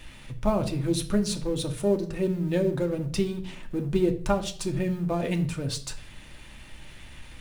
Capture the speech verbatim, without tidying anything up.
A party whose principles afforded him no guarantee would be attached to him by interest.